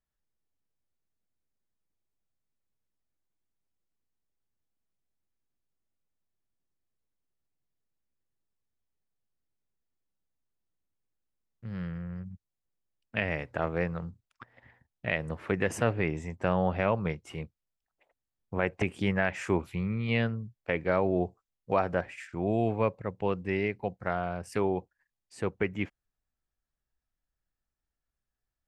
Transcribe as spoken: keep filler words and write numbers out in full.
Hum, é, tá vendo? É, não foi dessa vez. Então, realmente, vai ter que ir na chuvinha, pegar o guarda-chuva para poder comprar seu, seu pé de